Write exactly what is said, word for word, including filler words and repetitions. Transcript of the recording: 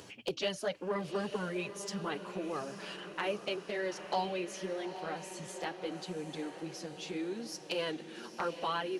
it just like reverberates to my core. I think there is always healing for us to step into and do if we so choose, and our bodies